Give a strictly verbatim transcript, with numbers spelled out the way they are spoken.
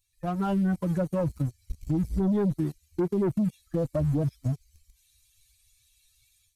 профессиональная подготовка, инструменты и политическая поддержка.